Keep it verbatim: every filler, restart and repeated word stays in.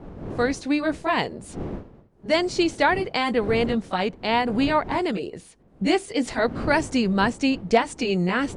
First we were friends. Then she started and a random fight and we are enemies. This is her crusty, musty, dusty, nasty